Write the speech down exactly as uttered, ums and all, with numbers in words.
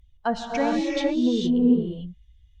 A strange meeting.